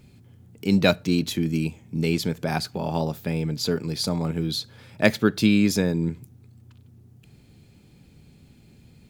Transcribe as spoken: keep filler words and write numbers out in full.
inductee to the Naismith Basketball Hall of Fame, and certainly someone whose expertise and